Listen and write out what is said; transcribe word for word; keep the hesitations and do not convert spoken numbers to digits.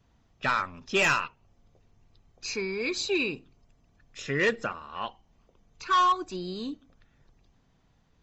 涨价，持续，迟早，超级。